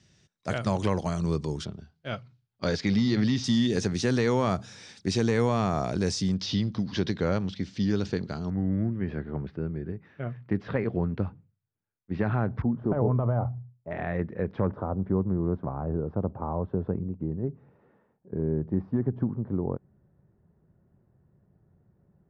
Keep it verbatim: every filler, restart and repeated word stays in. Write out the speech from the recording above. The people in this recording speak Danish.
der ja. knokler du røven ud af bukserne. Ja. Og jeg skal lige, jeg vil lige sige, altså hvis jeg laver, hvis jeg laver, lad os sige en teamgus, så det gør jeg måske fire eller fem gange om ugen, hvis jeg kan komme afsted med det. Ja. Det er tre runder. Hvis jeg har et puls... Tre runder hver? Ja, et, et tolv, tretten, fjorten minutters varighed, og så er der pause, og så ind igen, ikke? Øh, det er cirka tusind kalorier.